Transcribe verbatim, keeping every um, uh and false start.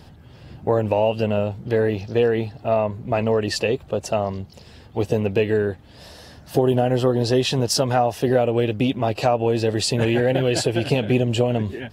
we're involved in a very, very um, minority stake, but um, within the bigger forty-niners organization that somehow figure out a way to beat my Cowboys every single year anyway, so if you can't beat them, join them. Yeah.